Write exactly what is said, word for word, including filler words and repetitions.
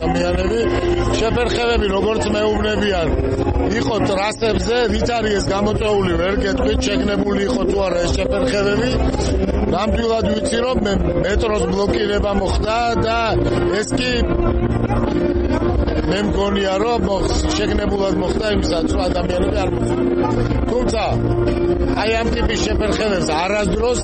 ადამიანები შეფერხებები როგორც მეუბნებიან იყო ტრასებზე ვით არის ეს გამოწვეული ვერ გეტყვით შეგნებული იყო თუ არა ეს შეფერხებები ნამდვილად ვიცი რომ მეტროს ბლოკირება მოხდა და ეს კი მე მგონია რომ შეგნებულად მოხდა იმისაც რომ ადამიანები არ მოხდა თუმცა აი ამ ტიპის შეფერხებებს არასდროს